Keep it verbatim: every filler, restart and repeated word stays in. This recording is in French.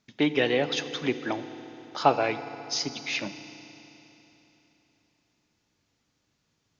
P galère sur tous les plans, travail, séduction.